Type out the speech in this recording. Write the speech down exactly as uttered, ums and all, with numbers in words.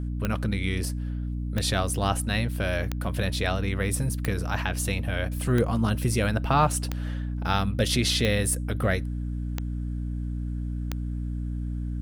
we're not going to use Michelle's last name for confidentiality reasons, because I have seen her through online physio in the past, um, but she shares a great